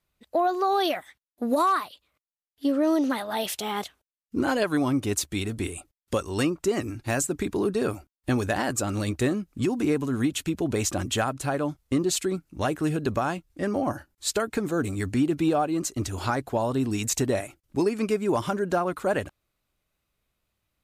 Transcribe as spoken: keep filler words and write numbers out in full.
or a lawyer. Why? You ruined my life, Dad. Not everyone gets B two B, but LinkedIn has the people who do. And with ads on LinkedIn, you'll be able to reach people based on job title, industry, likelihood to buy, and more. Start converting your B two B audience into high-quality leads today. We'll even give you a one hundred dollars credit.